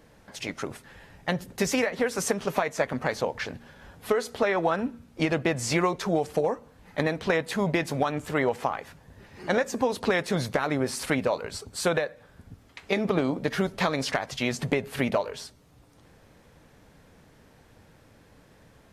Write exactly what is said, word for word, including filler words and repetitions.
G-proof. And to see that, here's a simplified second price auction. First, player one either bids zero, two, or four, and then player two bids one, three, or five. And let's suppose player two's value is three dollars, so that in blue, the truth-telling strategy is to bid three dollars.